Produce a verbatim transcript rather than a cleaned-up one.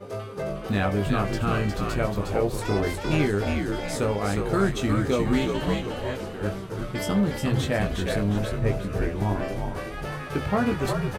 Now, there's not time to tell the whole story here, so I encourage you to go read it. It's only ten chapters and won't take you very long. The part of this